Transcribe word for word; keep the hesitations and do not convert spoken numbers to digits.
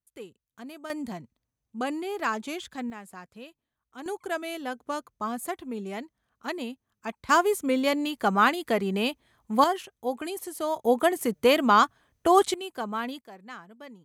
તે અને બંધન બંને રાજેશ ખન્ના સાથે અનુક્રમે લગભગ પાંસઠ મિલિયન અને અઠ્ઠાવીસ મિલિયનની કમાણી કરીને વર્ષ ઓગણીસસો ઓગણ સિત્તેરમાં ટોચની કમાણી કરનાર બની.